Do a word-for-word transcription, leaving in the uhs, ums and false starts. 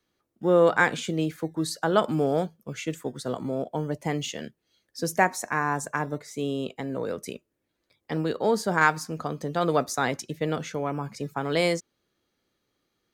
will actually focus a lot more, or should focus a lot more, on retention. So steps as advocacy and loyalty. And we also have some content on the website if you're not sure what a marketing funnel is.